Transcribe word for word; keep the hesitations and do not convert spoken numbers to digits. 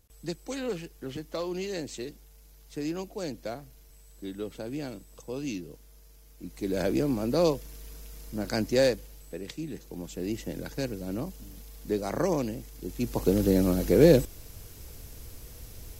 Después los, los estadounidenses se dieron cuenta que los habían jodido y que les habían mandado una cantidad de perejiles, como se dice en la jerga, ¿no? De garrones, de tipos que no tenían nada que ver.